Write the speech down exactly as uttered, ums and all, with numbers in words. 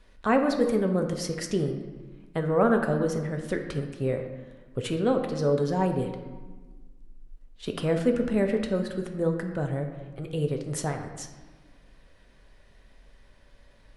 I was within a month of sixteen, and Veronica was in her thirteenth year, but she looked as old as I did. She carefully prepared her toast with milk and butter and ate it in silence.